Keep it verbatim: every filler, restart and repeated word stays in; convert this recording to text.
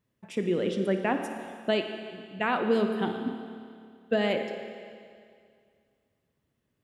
tribulations. Like that's like that will come. But